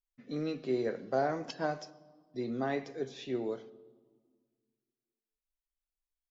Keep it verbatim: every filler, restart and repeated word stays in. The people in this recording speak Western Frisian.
Ien kear barmt hat, dy meit it fjoer.